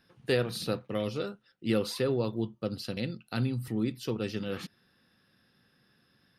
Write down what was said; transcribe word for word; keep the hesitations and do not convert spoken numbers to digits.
Tersa prosa i el seu agut pensament han influït sobre generacions.